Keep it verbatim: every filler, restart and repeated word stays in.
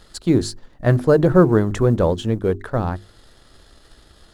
excuse and fled to her room to indulge in a good cry.